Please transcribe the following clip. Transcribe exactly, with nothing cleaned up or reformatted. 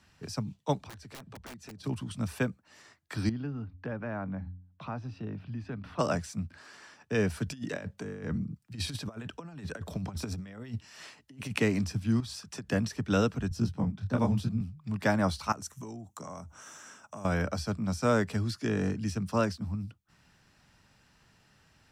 som ung praktikant på B T i to tusind og fem grillede daværende pressechef Lisa Frederiksen, øh, fordi at øh, vi synes, det var lidt underligt, at kronprinsesse Mary ikke gav interviews til danske blade på det tidspunkt. Der var hun sådan, hun gerne i australsk Vogue og, og, og sådan, og så kan jeg huske, Lisa Frederiksen, hun